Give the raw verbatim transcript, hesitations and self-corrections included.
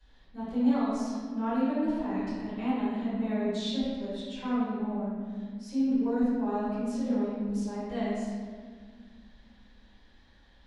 Nothing else, not even the fact that Anna had married shiftless Charlie Moore, seemed worth while considering beside this.